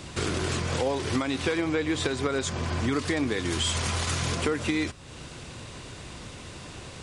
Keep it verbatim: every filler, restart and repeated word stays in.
all humanitarian values as well as European values. Turkey